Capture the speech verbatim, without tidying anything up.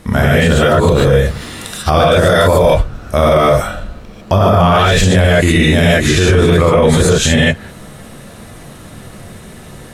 Hej, že ako to je. Ale tak ako uh, ona má ešte nejaký, nejaký šesť litrov mesačne